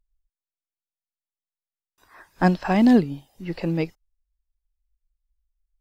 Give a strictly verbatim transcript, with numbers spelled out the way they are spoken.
And finally, you can make